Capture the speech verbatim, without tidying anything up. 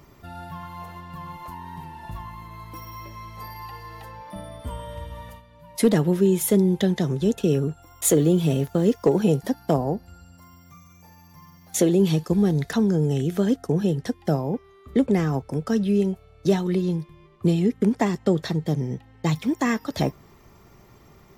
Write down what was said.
Chúa Đạo Vô Vi xin trân trọng giới thiệu sự liên hệ với Cửu Huyền Thất Tổ. Sự liên hệ của mình không ngừng nghỉ với Cửu Huyền Thất Tổ, lúc nào cũng có duyên, giao liên. Nếu chúng ta tu thanh tịnh là chúng ta có thể